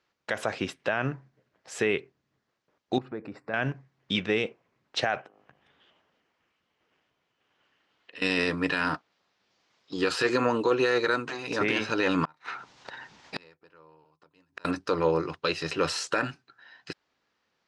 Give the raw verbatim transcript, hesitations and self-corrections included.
Kazajistán, C, Uzbekistán y D, Chad. Eh, mira, yo sé que Mongolia es grande y no tiene Sí, salida al mar, eh, pero también están estos los, los países, los Stan,